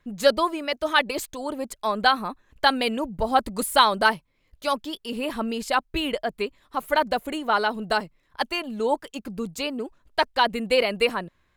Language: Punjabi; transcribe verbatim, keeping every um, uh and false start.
ਜਦੋਂ ਵੀ ਮੈਂ ਤੁਹਾਡੇ ਸਟੋਰ ਵਿੱਚ ਆਉਂਦਾ ਹਾਂ ਤਾਂ ਮੈਨੂੰ ਬਹੁਤ ਗੁੱਸਾ ਆਉਂਦਾ ਹੈ ਕਿਉਂਕਿ ਇਹ ਹਮੇਸ਼ਾ ਭੀੜ ਅਤੇ ਹਫੜਾ ਦਫੜੀ ਵਾਲਾ ਹੁੰਦਾ ਹੈ ਅਤੇ ਲੋਕ ਇੱਕ ਦੂਜੇ ਨੂੰ ਧੱਕਾ ਦਿੰਦੇਰਹਿੰਦੇ ਹਨ